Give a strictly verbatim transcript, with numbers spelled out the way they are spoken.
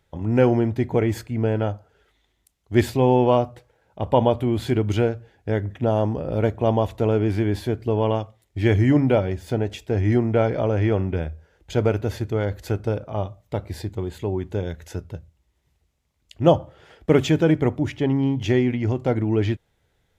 Neumím ty korejský jména vyslovovat a pamatuju si dobře, jak nám reklama v televizi vysvětlovala, že Hyundai se nečte Hyundai, ale Hyundai. Přeberte si to, jak chcete a taky si to vyslovujte, jak chcete. No, proč je tady propuštění Jay Leeho tak důležité?